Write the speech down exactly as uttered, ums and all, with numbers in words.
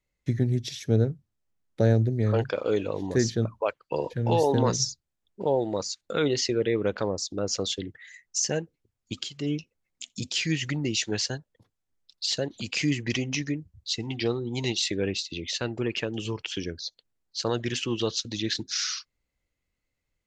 Bir gün hiç içmeden dayandım yani. Kanka öyle İşte olmaz. can, Bak o, canım o istemedi. olmaz. O olmaz. Öyle sigarayı bırakamazsın, ben sana söyleyeyim. Sen iki değil iki yüz gün de içmesen, sen iki yüz birinci gün senin canın yine sigara isteyecek. Sen böyle kendi zor tutacaksın. Sana birisi uzatsa diyeceksin